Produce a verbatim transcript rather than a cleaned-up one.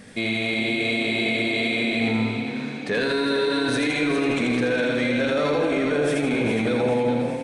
تنزيل الكتاب لا ريب فيه من رب